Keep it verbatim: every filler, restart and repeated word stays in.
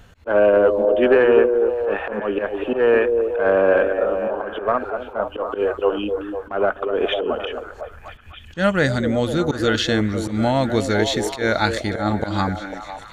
مدیر حمایتی مهاجران هستم یا به اداری مددکار اجتماعی شدم. جناب ریحانی، موضوع گزارش امروز ما گزارشی است که اخیراً با هم